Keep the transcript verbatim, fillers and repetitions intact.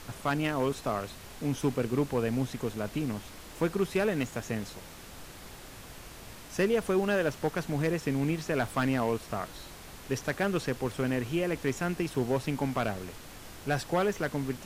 Fania All Stars, un supergrupo de músicos latinos, fue crucial en este ascenso. Celia fue una de las pocas mujeres en unirse a la Fania All Stars, destacándose por su energía electrizante y su voz incomparable, las cuales la convirtieron